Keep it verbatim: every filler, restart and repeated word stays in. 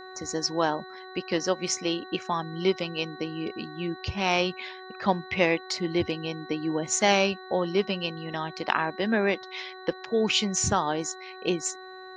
as well, because obviously if I'm living in the U- UK compared to living in the U S A or living in United Arab Emirates, the portion size is